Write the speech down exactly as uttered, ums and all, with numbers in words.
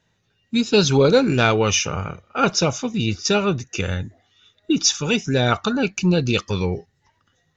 Di tazwara n leɛwacer, ad tafeḍ yettaɣ-d kan, itteffeɣ-it leɛqel akken ad d-iqḍu.